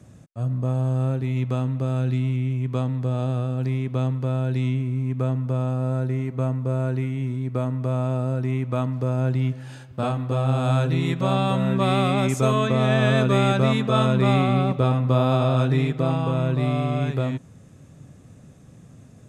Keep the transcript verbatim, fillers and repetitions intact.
Bambali, bambali, bambali, bambali, bambali, bambali, bambali, bambali, bambali, bamba, soye bali, bambali, bambali, bambali, bambali.